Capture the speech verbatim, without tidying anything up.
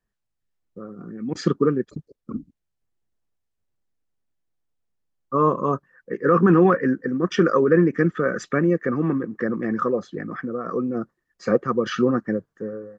ف- يعني مصر كلها اللي تفكر. اه اه. رغم ان هو ال- الماتش الاولاني اللي كان في اسبانيا كان هم كانوا يعني خلاص، يعني احنا بقى قلنا ساعتها برشلونة كانت